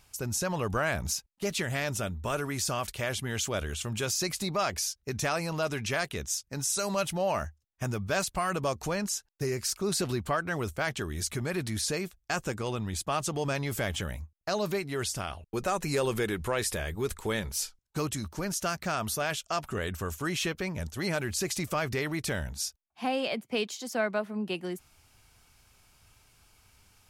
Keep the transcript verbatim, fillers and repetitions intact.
than similar brands. Get your hands on buttery soft cashmere sweaters from just sixty bucks, Italian leather jackets, and so much more. And the best part about Quince, they exclusively partner with factories committed to safe, ethical, and responsible manufacturing. Elevate your style without the elevated price tag with Quince. Go to quince.com slash upgrade for free shipping and three sixty-five day returns. Hey, it's Paige DeSorbo from Giggly